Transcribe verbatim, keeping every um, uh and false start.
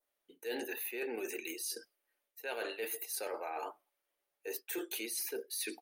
Ddan deffir n udlis, taɣelnaft tis rebɛa d tukkist seg